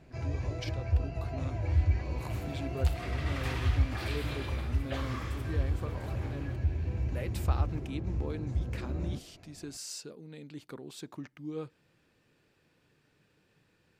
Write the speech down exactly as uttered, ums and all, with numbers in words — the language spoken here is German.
Altstadt Bruckner, auch Fischl-Bad-Krone, regionale Programme, wo wir einfach auch einen Leitfaden geben wollen, wie kann ich dieses unendlich große Kultur